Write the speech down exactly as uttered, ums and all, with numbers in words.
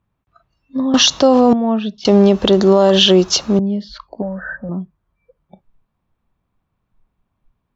Ну а что вы можете мне предложить? Мне скучно.